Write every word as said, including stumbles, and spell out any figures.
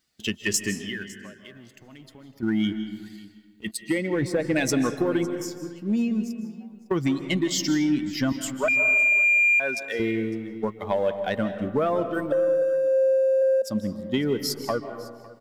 such a distant years, but it is twenty twenty-three. It's January second as I'm recording this, which means for the industry jumps right. As a workaholic, I don't do well during the something to do. It's hard